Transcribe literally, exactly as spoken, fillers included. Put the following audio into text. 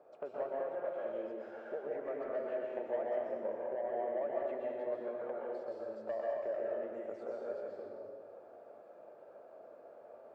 I suppose my first question is, what was your motivation for writing the book? Why, why did you want to uncover and start to get underneath the surface?